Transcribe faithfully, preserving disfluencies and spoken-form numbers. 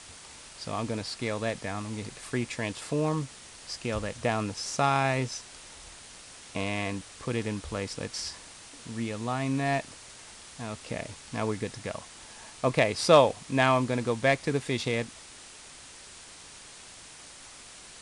So I'm going to scale that down. I'm going to hit free transform, scale that down to size, and put it in place. Let's realign that. Okay, now we're good to go. Okay, so now I'm going to go back to the fish head.